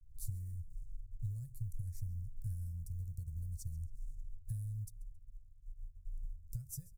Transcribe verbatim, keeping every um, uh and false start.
Q, light compression and a little bit of limiting, and that's it.